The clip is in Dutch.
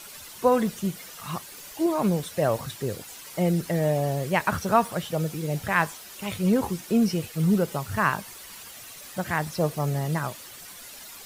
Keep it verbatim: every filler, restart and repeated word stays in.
politiek ha- koehandelspel gespeeld. En uh, ja, achteraf, als je dan met iedereen praat, krijg je een heel goed inzicht van hoe dat dan gaat. Dan gaat het zo van, uh, nou,